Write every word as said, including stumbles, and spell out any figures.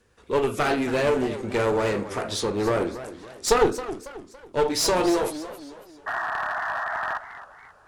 A lot of value there, and then you can go away and practice on your own. So, I'll be signing off